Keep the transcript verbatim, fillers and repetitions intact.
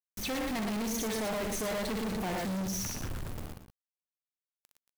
Strength and ministers of executive departments.